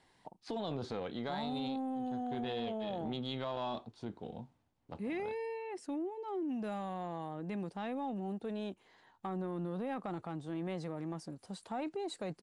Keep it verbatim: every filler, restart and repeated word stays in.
そうなんですよ。意外に逆で、あ右側通行だったので。ええ、そうなんだ。でも台湾は本当に、あの、のどやかな感じのイメージがありますね。私、台北しか行っ